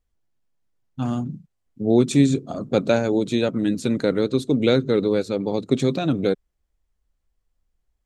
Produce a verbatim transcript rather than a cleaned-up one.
हाँ, वो चीज पता है, वो चीज आप मेंशन कर रहे हो तो उसको ब्लर कर दो, ऐसा बहुत कुछ होता है ना ब्लर।